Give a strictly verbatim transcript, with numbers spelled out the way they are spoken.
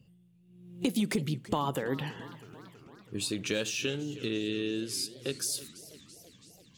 If you could be bothered. Your suggestion is